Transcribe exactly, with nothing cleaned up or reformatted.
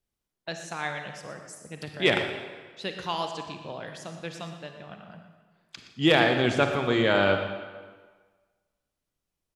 a siren of sorts, like a different. Yeah. She like calls to people or some. There's something going on. Yeah, and there's definitely uh,